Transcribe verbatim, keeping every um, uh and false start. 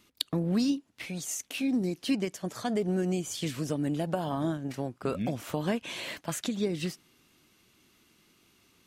Oui, puisqu'une étude est en train d'être menée, si je vous emmène là-bas, hein, donc euh, mmh. en forêt, parce qu'il y a juste